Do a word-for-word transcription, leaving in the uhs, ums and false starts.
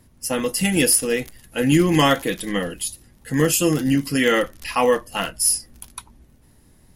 Simultaneously, a new market emerged: commercial nuclear power plants.